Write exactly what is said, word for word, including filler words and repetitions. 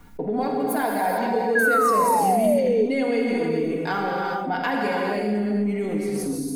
Okpomọkụ taa ga-adị ogo Celsius iri na-enweghị ohere anwụ, ma a ga-enwe nnukwu mmiri ozuzo.